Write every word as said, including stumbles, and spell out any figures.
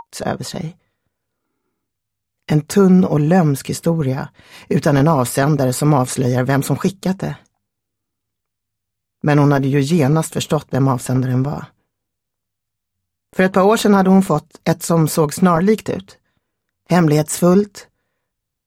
över sig. En tunn och lömsk historia utan en avsändare som avslöjar vem som skickat det. Men hon hade ju genast förstått vem avsändaren var. För ett par år sedan hade hon fått ett som såg snarlikt ut. Hemlighetsfullt,